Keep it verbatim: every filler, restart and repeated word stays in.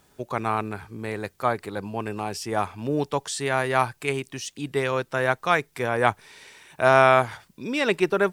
mukanaan meille kaikille moninaisia muutoksia ja kehitysideoita ja kaikkea. Ja, ää, mielenkiintoinen